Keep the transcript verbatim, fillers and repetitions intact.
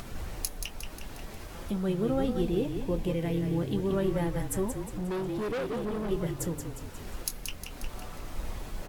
ĩmwe igũrũ wa igĩrĩ kuongerera ĩmwe igũrũ wa ithathatũ na igĩrĩ igũrũ wa ithatũ.